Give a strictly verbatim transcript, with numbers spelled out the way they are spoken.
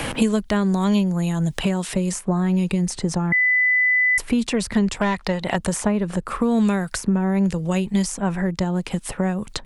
He looked down longingly on the pale face lying against his arm. His features contracted at the sight of the cruel marks marring the whiteness of her delicate throat.